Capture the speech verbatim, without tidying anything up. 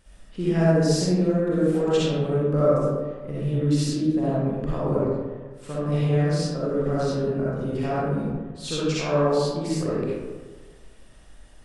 He had the singular good fortune of winning both, and he received them in public from the hands of the president of the Academy, Sir Charles Eastlake.